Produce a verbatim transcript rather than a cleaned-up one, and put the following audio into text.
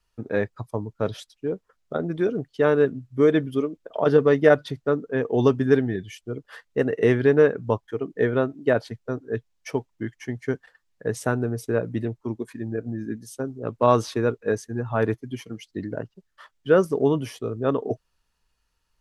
e, kafamı karıştırıyor. Ben de diyorum ki yani böyle bir durum acaba gerçekten e, olabilir mi diye düşünüyorum. Yani evrene bakıyorum. Evren gerçekten e, çok büyük. Çünkü e, sen de mesela bilim kurgu filmlerini izlediysen ya bazı şeyler e, seni hayrete düşürmüştür illa ki. Biraz da onu düşünüyorum. Yani